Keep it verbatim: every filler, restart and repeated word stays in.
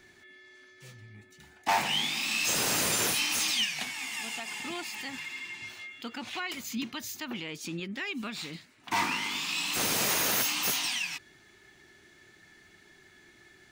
Вот так просто. Только палец не подставляйте, не дай боже.